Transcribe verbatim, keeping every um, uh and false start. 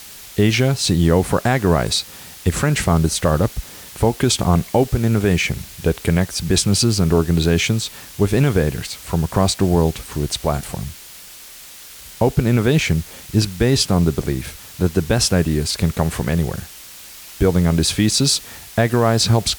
Asia, C E O for Agorize, a French-founded startup focused on open innovation that connects businesses and organizations with innovators from across the world through its platform. Open innovation is based on the belief that the best ideas can come from anywhere. Building on this thesis, Agorize helps